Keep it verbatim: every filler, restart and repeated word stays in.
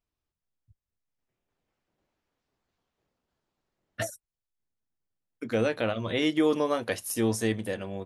だから、だからまあ営業のなんか必要性みたいなもの